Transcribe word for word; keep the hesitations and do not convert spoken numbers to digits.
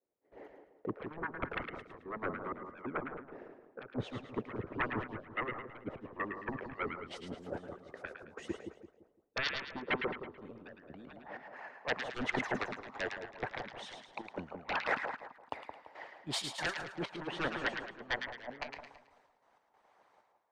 I sidste